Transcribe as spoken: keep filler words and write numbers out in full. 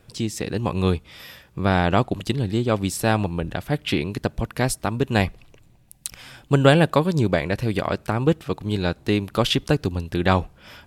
chia sẻ đến mọi người. Và đó cũng chính là lý do vì sao mà mình đã phát triển cái tập podcast tám bit này. Mình đoán là có rất nhiều bạn đã theo dõi tám bit và cũng như là team Codeship Tech tụi mình từ đầu.